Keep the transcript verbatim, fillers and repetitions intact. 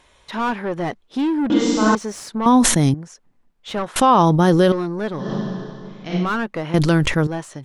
taught her that he who despises small things shall fall by little and little, and Monica had learned her lesson.